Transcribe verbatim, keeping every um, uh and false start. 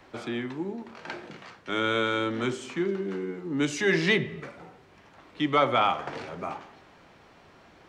Asseyez-vous. Euh, monsieur... Monsieur Gib, qui bavarde là-bas.